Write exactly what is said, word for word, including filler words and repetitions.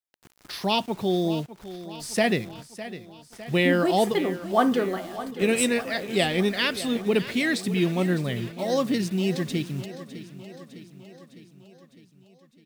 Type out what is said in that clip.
tropical, tropical setting, setting where all the in a wonderland, you know, in a yeah, in an absolute what appears to be a wonderland. All of his needs are taken.